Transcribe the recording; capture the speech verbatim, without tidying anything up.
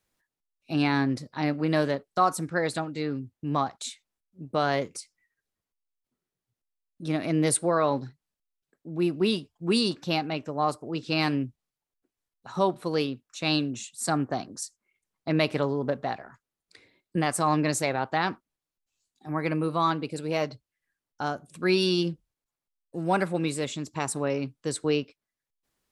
And I, we know that thoughts and prayers don't do much, but you know, in this world, we, we, we can't make the laws, but we can hopefully change some things and make it a little bit better. And that's all I'm going to say about that. And we're going to move on because we had uh, three wonderful musicians pass away this week.